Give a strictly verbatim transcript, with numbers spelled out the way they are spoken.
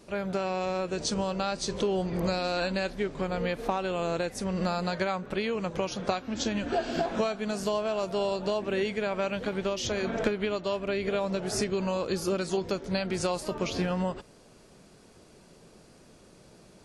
Vjerujem da, da ćemo naći tu uh, energiju koja nam je falila recimo na, na Grand Prix-u, na prošlom takmičenju, koja bi nas dovela do dobre igre, a verujem kad bi, došla, kad bi bila dobra igra, onda bi sigurno rezultat ne bi zaostao, pošto imamo